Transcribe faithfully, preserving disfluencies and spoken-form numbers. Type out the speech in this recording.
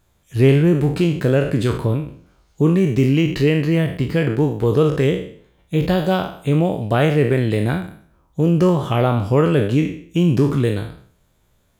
Railway booking clerk ᱡᱚᱠᱷᱚᱱ ᱩᱱᱤ Delhi train ᱨᱮᱭᱟᱜ ᱴᱤᱠᱤᱴ ᱵᱩᱠ ᱵᱚᱫᱚᱞᱛᱮ ᱮᱴᱟᱜᱟᱜ ᱮᱢᱚᱜ ᱵᱟᱭ ᱨᱮᱵᱮᱱ ᱞᱮᱱᱟ ᱩᱱᱫᱚ ᱦᱟᱲᱟᱢ ᱦᱚᱲ ᱞᱟᱹᱜᱤᱫ ᱤᱧ ᱫᱩᱠ ᱞᱮᱱᱟ ᱾